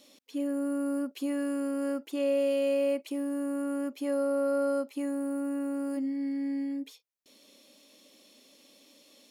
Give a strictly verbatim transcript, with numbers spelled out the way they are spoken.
Pew, pew, pie, pew, pew, pew,